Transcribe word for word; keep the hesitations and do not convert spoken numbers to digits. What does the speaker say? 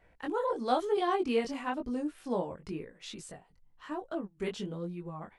"And what a lovely idea to have a blue floor, dear," she said. "How original you are.